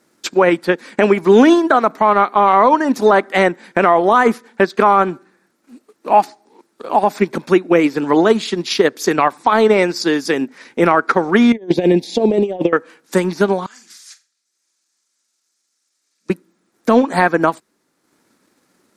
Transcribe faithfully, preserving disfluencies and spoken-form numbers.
way to, and we've leaned on upon our, our own intellect, and, and our life has gone off, off in complete ways in relationships, in our finances, and in our careers, and in so many other things in life. We don't have enough